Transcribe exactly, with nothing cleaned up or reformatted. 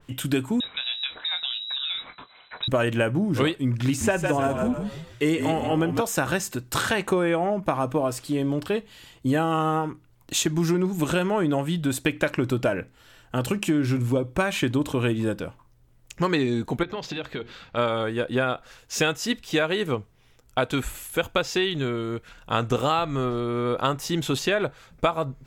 Et tout d'un coup, tu parlais de la boue, genre oui. une glissade dans la boue, et, et en, en même temps, ça reste très cohérent par rapport à ce qui est montré. Il y a un, chez Bujonou vraiment une envie de spectacle total. Un truc que je ne vois pas chez d'autres réalisateurs. Non, mais complètement. C'est-à-dire que euh, y a, y a... c'est un type qui arrive à te faire passer une, un drame euh, intime, social, par,